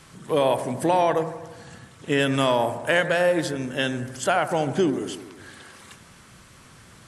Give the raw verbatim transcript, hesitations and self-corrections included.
uh, from Florida in uh, airbags and, and styrofoam coolers.